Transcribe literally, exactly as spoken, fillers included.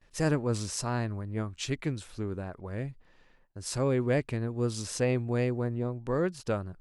Said it was a sign when young chickens flew that way, and so he reckoned it was the same way when young birds done it.